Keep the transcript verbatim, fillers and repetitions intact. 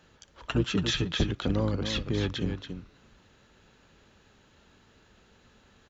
включить телеканал россия один